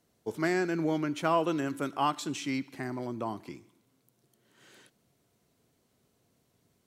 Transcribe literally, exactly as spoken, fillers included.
both man and woman, child and infant, ox and sheep, camel and donkey.